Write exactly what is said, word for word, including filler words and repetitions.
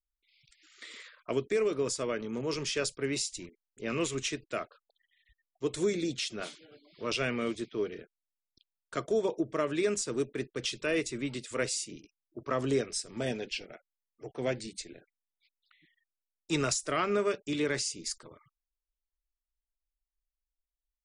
А вот первое голосование мы можем сейчас провести. И оно звучит так. Вот вы лично, уважаемая аудитория, какого управленца вы предпочитаете видеть в России? Управленца, менеджера, руководителя. Иностранного или российского?